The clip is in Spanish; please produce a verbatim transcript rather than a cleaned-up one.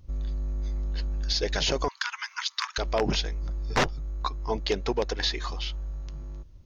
Se casó con Carmen Astorga Paulsen, con quien tuvo tres hijos.